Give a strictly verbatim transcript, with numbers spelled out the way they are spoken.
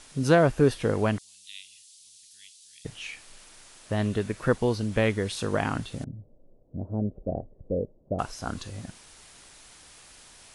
Zarathustra went one day over the great bridge. Then did the cripples and beggars surround him, and the hunchback spake thus unto him.